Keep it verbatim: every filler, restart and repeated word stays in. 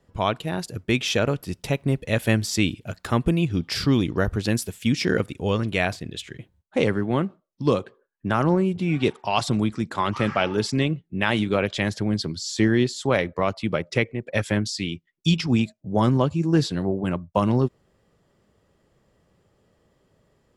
podcast, a big shout out to Technip F M C, a company who truly represents the future of the oil and gas industry. Hey everyone, look, not only do you get awesome weekly content by listening, now you've got a chance to win some serious swag brought to you by Technip F M C. Each week, one lucky listener will win a bundle of